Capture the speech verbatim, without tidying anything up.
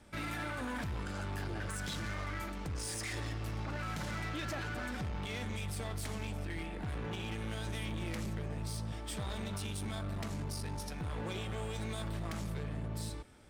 Give me talk twenty-three. I need another year for this. Trying to teach my common sense to not waver with my confidence.